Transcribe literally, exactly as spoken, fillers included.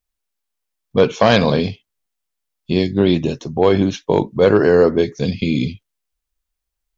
But finally, he agreed that the boy who spoke better Arabic than he